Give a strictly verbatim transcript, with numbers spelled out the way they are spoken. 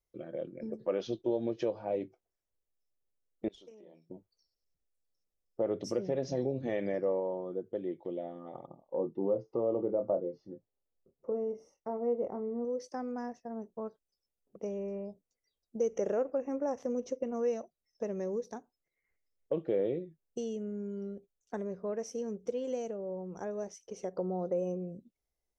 la- realmente. Por eso tuvo mucho hype en su Sí, tiempo. Pero ¿tú prefieres sí. algún género de película o tú ves todo lo que te aparece? Pues a ver, a mí me gustan más a lo mejor de, de terror, por ejemplo, hace mucho que no veo, pero me gusta. Ok, Y mm, a lo mejor así un thriller o algo así que sea como de,